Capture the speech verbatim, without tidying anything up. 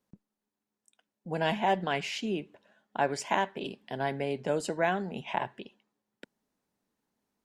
When I had my sheep, I was happy, and I made those around me happy.